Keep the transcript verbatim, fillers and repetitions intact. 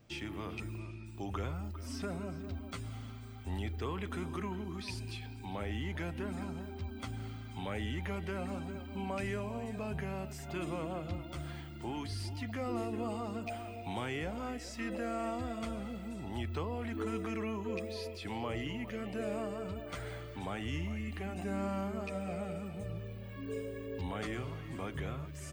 Чего пугаться, не только грусть, мои года, мои года, мое богатство. Пусть голова моя седа, не только грусть, мои года, мои года, мое богатство.